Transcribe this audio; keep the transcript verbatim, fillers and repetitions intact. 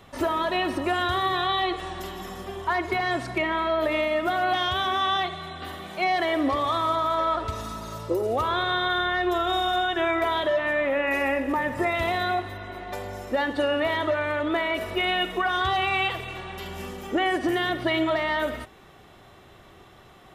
So this guy, I just can't live a lie anymore. Why would I rather hurt myself than to ever make you cry? There's nothing left